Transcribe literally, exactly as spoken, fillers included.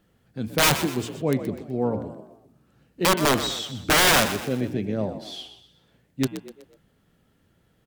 In fact, it was quite deplorable. It was bad, if anything else. You